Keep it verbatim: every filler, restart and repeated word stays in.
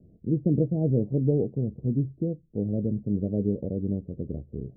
Když jsem procházel chodbou okolo schodiště, pohledem jsem zavadil o rodinnou fotografii.